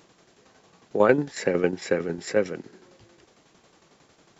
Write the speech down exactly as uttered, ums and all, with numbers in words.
one seven seven seven.